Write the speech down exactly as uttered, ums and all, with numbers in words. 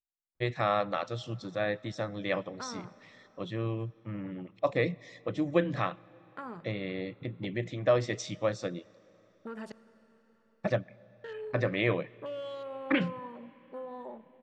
因为他拿着树枝在地上撩东西，嗯，我就嗯，OK，我就问他，嗯，诶，诶你有没有听到一些奇怪声音？然后他就他讲他讲没有诶，哦，哦，